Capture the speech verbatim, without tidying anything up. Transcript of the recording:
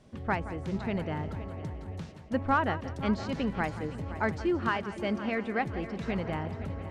Prices in Trinidad. The product and shipping prices are too high to send hair directly to Trinidad.